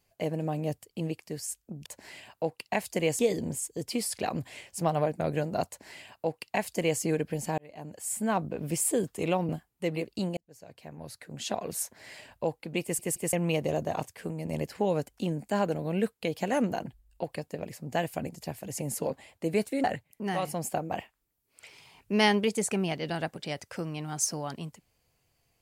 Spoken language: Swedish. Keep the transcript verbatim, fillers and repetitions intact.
evenemanget Invictus och efter det Games i Tyskland som han har varit med och grundat. Och efter det så gjorde prins Harry en snabb visit i London. Det blev inget besök hemma hos kung Charles. Och brittiska meddelade att kungen enligt hovet inte hade någon lucka i kalendern. Och att det var liksom därför han inte träffade sin son. Det vet vi ju när, vad som stämmer. Men brittiska medier de rapporterar att kungen och hans son inte